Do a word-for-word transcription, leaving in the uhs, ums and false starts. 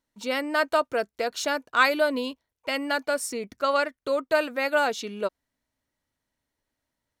जेन्ना तो प्रत्यक्षांत आयलो न्ही तेन्ना तो सीट कवर टोटल वेगळो आशिल्लो.